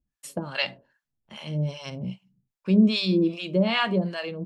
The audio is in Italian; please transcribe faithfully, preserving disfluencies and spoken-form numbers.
Stare. Ehm, quindi l'idea di andare in un